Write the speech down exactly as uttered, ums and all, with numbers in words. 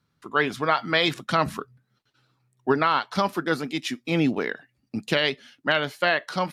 for greatness. We're not made for comfort. We're not. Comfort doesn't get you anywhere. Okay. Matter of fact, comfort